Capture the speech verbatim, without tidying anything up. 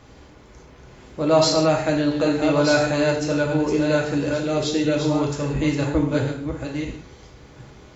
ولا صلاح للقلب ولا حياة له إلا في الإخلاص له وتوحيد حبه.